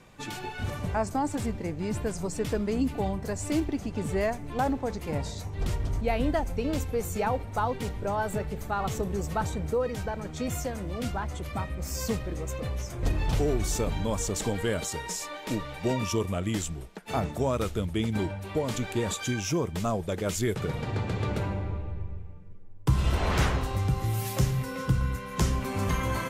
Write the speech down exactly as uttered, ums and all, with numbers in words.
As nossas entrevistas você também encontra sempre que quiser lá no podcast. E ainda tem o especial Pauta e Prosa, que fala sobre os bastidores da notícia num bate-papo super gostoso. Ouça nossas conversas. O bom jornalismo, agora também no podcast Jornal da Gazeta.